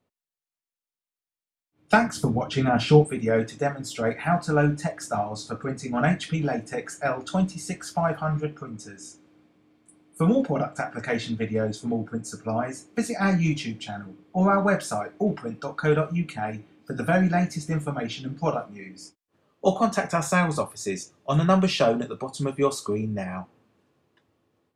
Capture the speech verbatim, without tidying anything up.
Thanks for watching our short video to demonstrate how to load textiles for printing on H P Latex L twenty-six five hundred printers. For more product application videos from Allprint Supplies, visit our YouTube channel or our website allprint dot co dot U K for the very latest information and product news. Or contact our sales offices on the number shown at the bottom of your screen now.